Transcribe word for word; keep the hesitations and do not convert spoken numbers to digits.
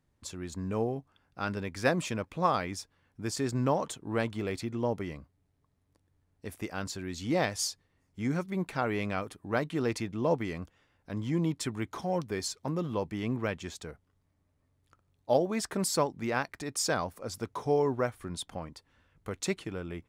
answer is no, and an exemption applies. This is not regulated lobbying. If the answer is yes, you have been carrying out regulated lobbying and you need to record this on the lobbying register. Always consult the Act itself as the core reference point, particularly